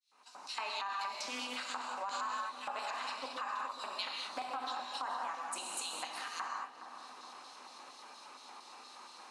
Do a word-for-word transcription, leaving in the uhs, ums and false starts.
ใช่ค่ะเต็มที่ค่ะเพราะว่าเราไปหาทุกภาคทุกคนเนี่ยได้มาพักผ่อนอย่างจริงๆนะคะ